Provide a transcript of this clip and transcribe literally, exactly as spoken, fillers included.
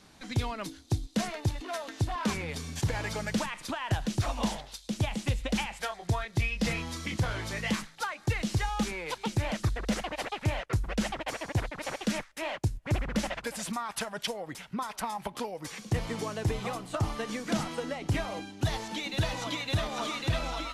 On them. Yeah, static on the wax platter. Come on. Yes, it's the S number one D J. He turns it out like this, y'all. Yeah. This is my territory, my time for glory. If you wanna be on top, then you got to let go. Let's get it, let's get it on, get it on.